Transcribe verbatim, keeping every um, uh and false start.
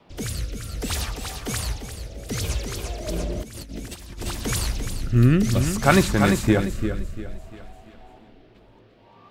Hm, was kann ich denn jetzt hier?